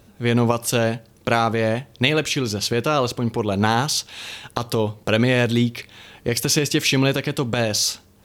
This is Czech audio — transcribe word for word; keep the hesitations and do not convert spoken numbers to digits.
věnovat se právě nejlepší lize světa, alespoň podle nás, a to Premier League. Jak jste si jistě všimli, tak je to bez